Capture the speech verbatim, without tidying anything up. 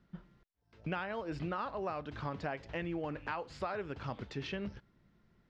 Niall is not allowed to contact anyone outside of the competition,